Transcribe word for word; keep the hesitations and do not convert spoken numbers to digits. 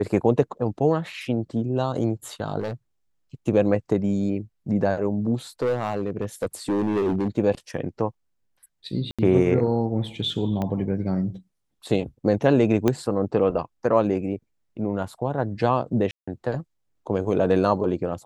perché Conte è un po' una scintilla iniziale che ti permette di, di dare un boost alle prestazioni del venti per cento. Sì, sì, che proprio come è successo con Napoli praticamente. Sì, mentre Allegri questo non te lo dà, però Allegri in una squadra già decente, come quella del Napoli, che è una